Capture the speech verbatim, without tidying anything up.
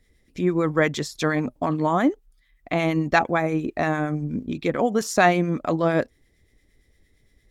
you were registering online. And that way um, you get all the same alerts